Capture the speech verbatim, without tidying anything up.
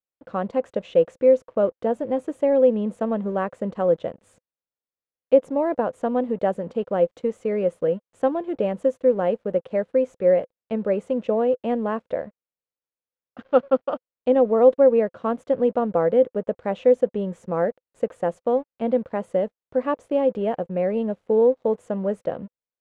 context of Shakespeare's quote doesn't necessarily mean someone who lacks intelligence. It's more about someone who doesn't take life too seriously, someone who dances through life with a carefree spirit, embracing joy and laughter. In a world where we are constantly bombarded with the pressures of being smart, successful, and impressive, perhaps the idea of marrying a fool holds some wisdom.